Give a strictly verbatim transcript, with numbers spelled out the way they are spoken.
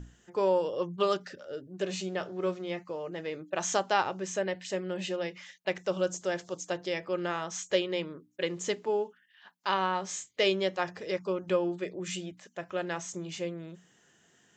jako vlk drží na úrovni jako, nevím, prasata, aby se nepřemnožili, tak tohle je v podstatě jako na stejném principu a stejně tak jako jdou využít takhle na snížení